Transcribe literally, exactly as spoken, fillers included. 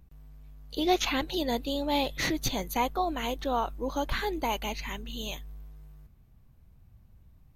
一个产品的定位是潜在购买者如何看待该产品。